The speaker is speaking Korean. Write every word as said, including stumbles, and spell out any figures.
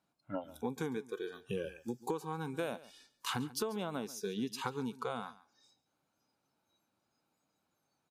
어. 원투인 배터리를 예. 묶어서 하는데 단점이 하나 있어요. 이게 작으니까